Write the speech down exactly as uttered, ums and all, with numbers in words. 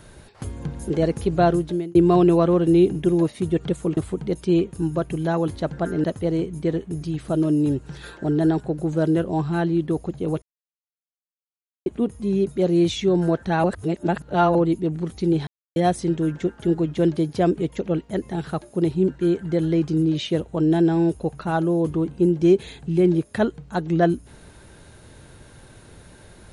nder kibaruji men ni mawne warore ni durwo fijo tefol ne fuddete mbatu lawol cappan e dabbere der di fanon ni on nanan ko gouverneur on haali do ko je duddi be région motawa makawoli be burtini yasindo jottingo jonde jam e codol endan hakkune himbe der leydi Niger on nanan ko kaalo do inde leñi kal aglal